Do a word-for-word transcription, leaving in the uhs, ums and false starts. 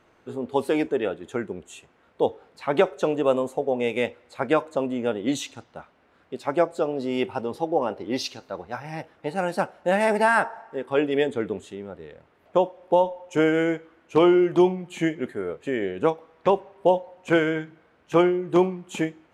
그래서 더 세게 때려야지, 절동치. 또 자격정지 받은 소공에게 자격정지 기간을 일시켰다. 이 자격정지 받은 소공한테 일시켰다고. 야, 야, 괜찮아, 괜찮아. 야, 야, 그냥 걸리면 절동치 이 말이에요. 협박죄, 절동치 이렇게 해요. 시작. 협박죄, 절동치.